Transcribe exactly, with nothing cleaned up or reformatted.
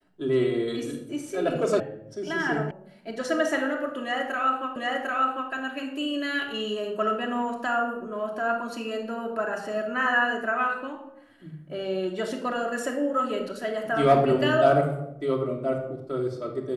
Y, Le, y las sí, cosas, sí, sí, sí. claro. Entonces me salió una oportunidad de trabajo, oportunidad de trabajo acá en Argentina y en Colombia no estaba, no estaba consiguiendo para hacer nada de trabajo. Eh, yo soy corredor de seguros y entonces allá Te estaba iba a complicado. preguntar, te iba a preguntar justo eso, ¿a qué te